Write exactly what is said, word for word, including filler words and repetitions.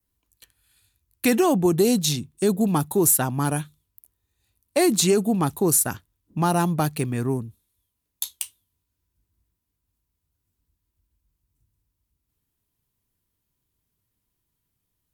Kedu obodo eji egwu Makossa mara? Eji egwu Makossa mara mba Cameroon.